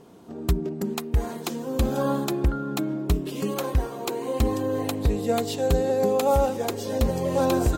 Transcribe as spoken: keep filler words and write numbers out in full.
Najua nikiwa na wewe sijachelewa.